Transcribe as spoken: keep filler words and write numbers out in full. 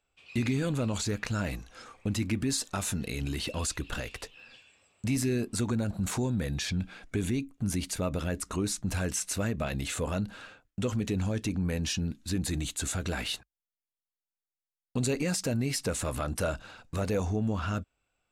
Ihr Gehirn war noch sehr klein und ihr Gebiss affenähnlich ausgeprägt. Diese sogenannten Vormenschen bewegten sich zwar bereits größtenteils zweibeinig voran, doch mit den heutigen Menschen sind sie nicht zu vergleichen. Unser erster nächster Verwandter war der Homo habilis.